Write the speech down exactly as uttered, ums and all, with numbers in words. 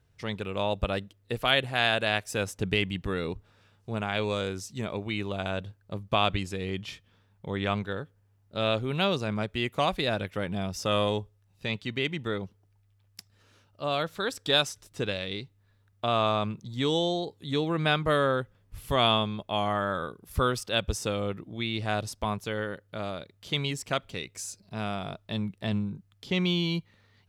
drink it at all. But I, if I'd had access to baby brew when I was, you know, a wee lad of Bobby's age or younger, uh, who knows? I might be a coffee addict right now. So thank you, baby brew. Uh, our first guest today, um, you'll you'll remember from our first episode, we had a sponsor, uh, Kimmy's Cupcakes, uh, and and Kimmy